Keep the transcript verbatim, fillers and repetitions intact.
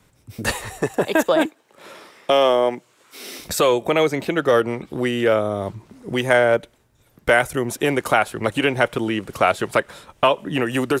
Explain. Um, so when I was in kindergarten, we um, we had bathrooms in the classroom. Like you didn't have to leave the classroom. It's like, oh, you know, you there's